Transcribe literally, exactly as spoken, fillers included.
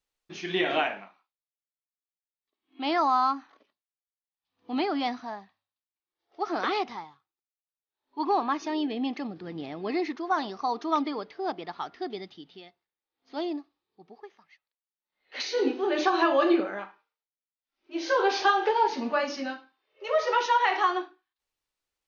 去恋爱呢？没有啊，我没有怨恨，我很爱他呀。我跟我妈相依为命这么多年，我认识朱旺以后，朱旺对我特别的好，特别的体贴，所以呢，我不会放手。可是你不能伤害我女儿啊！你受的伤跟他有什么关系呢？你为什么要伤害他呢？